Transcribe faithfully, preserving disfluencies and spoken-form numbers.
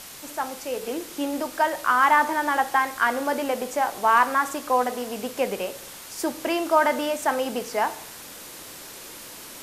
സമുച്ചയത്തിൽ ഹിന്ദുക്കൾ ആരാധന നടത്താൻ അനുമതി ലഭിച്ച വാരണാസി കോടതി വിധിക്കെതിരെ സുപ്രീം കോടതിയെ സമീപിച്ച